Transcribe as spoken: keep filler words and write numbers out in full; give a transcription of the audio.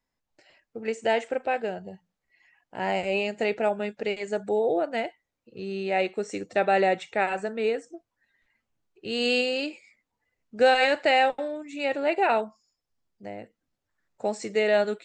Publicidade e propaganda. Aí entrei para uma empresa boa, né? E aí consigo trabalhar de casa mesmo e ganho até um dinheiro legal, né? Considerando